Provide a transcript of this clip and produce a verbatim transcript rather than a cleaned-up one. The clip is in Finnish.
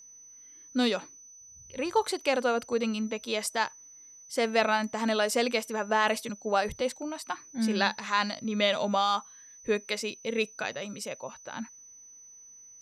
No joo. Rikokset kertoivat kuitenkin tekijästä sen verran, että hänellä oli selkeästi vähän vääristynyt kuva yhteiskunnasta, mm. sillä hän nimenomaan hyökkäsi rikkaita ihmisiä kohtaan.